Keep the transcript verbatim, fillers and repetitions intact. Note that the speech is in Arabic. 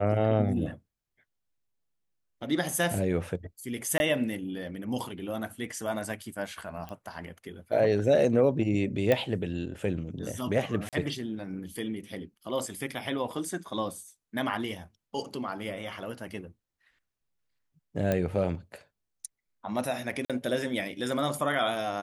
اه. فدي بحسها في ايوه فاهم. فليكسايه من ال- من المخرج، اللي هو انا فليكس بقى، انا ذكي فشخ، انا هحط حاجات كده، فاهم. ايوه زي ان هو بي بيحلب الفيلم من الاخر، بالظبط، ما بيحلب الفكره. بحبش ال- ان الفيلم يتحلب. خلاص الفكره حلوه وخلصت، خلاص نام عليها، اقطم عليها، هي حلاوتها كده. ايوه فاهمك. عامة احنا كده، انت لازم يعني لازم انا اتفرج على